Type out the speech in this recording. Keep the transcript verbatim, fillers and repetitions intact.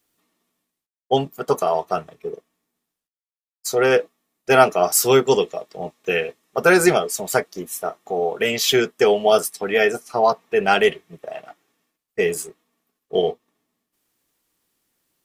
音符とかはわかんないけど。それでなんか、そういうことかと思って、まあ、とりあえず今、そのさっき言ってた、こう、練習って思わず、とりあえず触って慣れるみたいなフェーズを、